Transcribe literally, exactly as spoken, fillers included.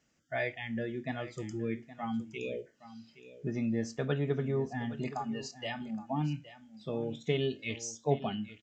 right? And uh, you can also do it from here using this www and click on this demo one. So still it's open.